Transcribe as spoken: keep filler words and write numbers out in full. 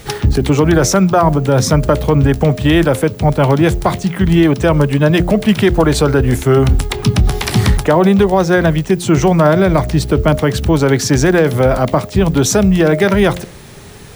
C'est aujourd'hui la Sainte-Barbe, la sainte patronne des pompiers. La fête prend un relief particulier au terme d'une année compliquée pour les soldats du feu. Caroline de Groiselle, invitée de ce journal, l'artiste peintre expose avec ses élèves à partir de samedi à la Galerie Art.